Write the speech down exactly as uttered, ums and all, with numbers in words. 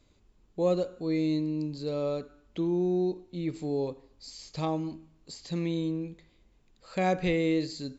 What when the two if statement happens